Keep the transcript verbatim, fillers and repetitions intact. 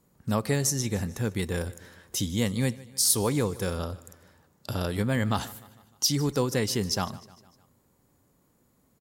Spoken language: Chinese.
然后 K 二四是一个很特别的体验，因为所有的呃原班人马几乎都在线上。